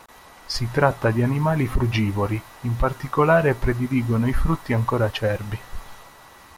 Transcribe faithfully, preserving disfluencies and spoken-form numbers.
Si tratta di animali frugivori, in particolare prediligono i frutti ancora acerbi.